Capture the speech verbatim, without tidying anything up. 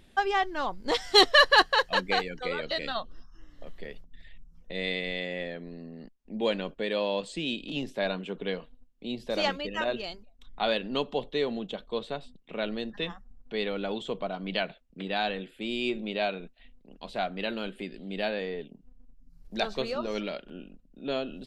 Todavía no. Ok, ok, Todavía ok. no. Ok. Eh, bueno, pero sí, Instagram yo creo. Sí, Instagram a en mí general. también. A ver, no posteo muchas cosas realmente, Ajá. pero la uso para mirar. Mirar el feed, mirar, o sea, mirar no el feed, mirar el- las Los cosas, lo, reels. lo- lo-